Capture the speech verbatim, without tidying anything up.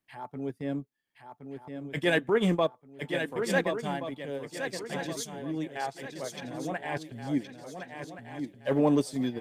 happen with him. Happen with him again. I bring him up again for a second time because I just really asked the question. I want to ask you. I want to ask you. Everyone listening to this.